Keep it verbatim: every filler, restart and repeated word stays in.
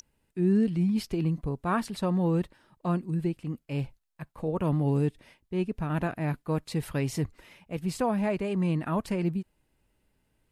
øget ligestilling på barselsområdet og en udvikling af akkordområdet. Begge parter er godt tilfredse. At vi står her i dag med en aftale, vi